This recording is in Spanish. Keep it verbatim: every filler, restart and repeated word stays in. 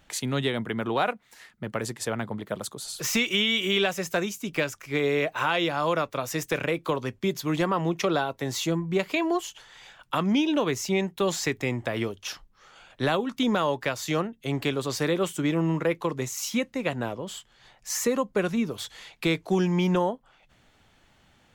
si no llega en primer lugar, me parece que se van a complicar las cosas. Sí, y, y las estadísticas que hay ahora tras este récord de Pittsburgh llama mucho la atención. Viajemos a mil novecientos setenta y ocho. La última ocasión en que los acereros tuvieron un récord de siete ganados, cero perdidos, que culminó